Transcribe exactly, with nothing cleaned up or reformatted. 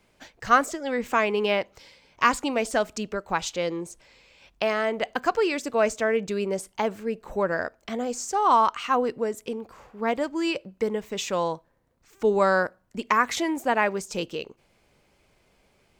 constantly refining it, asking myself deeper questions. And a couple years ago, I started doing this every quarter, and I saw how it was incredibly beneficial for the actions that I was taking.